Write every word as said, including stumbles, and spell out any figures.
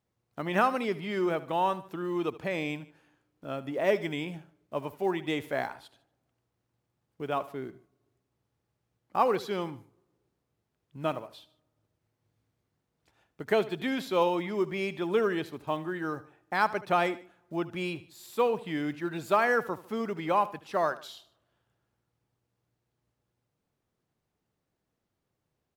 I mean, how many of you have gone through the pain, uh, the agony of a forty-day fast without food? I would assume none of us. Because to do so, you would be delirious with hunger. Your appetite would be so huge. Your desire for food would be off the charts.